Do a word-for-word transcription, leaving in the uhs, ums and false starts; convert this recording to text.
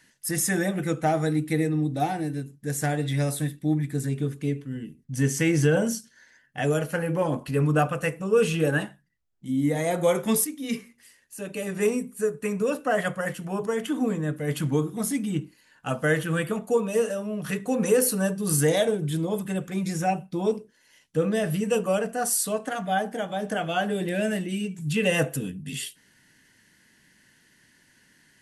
Você se lembra que eu tava ali querendo mudar, né, da- dessa área de relações públicas aí que eu fiquei por dezesseis anos. Aí agora eu falei, bom, eu queria mudar para tecnologia, né? E aí agora eu consegui. Só que aí vem, tem duas partes, a parte boa e a parte ruim, né? A parte boa que eu consegui. A parte ruim é que é um, come, é um recomeço, né? Do zero, de novo, aquele aprendizado todo. Então minha vida agora tá só trabalho, trabalho, trabalho, olhando ali direto, bicho.